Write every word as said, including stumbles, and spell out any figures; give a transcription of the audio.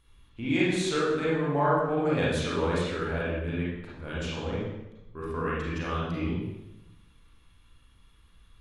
He is certainly a remarkable man, Sir Leicester had admitted conventionally, referring to John Dee.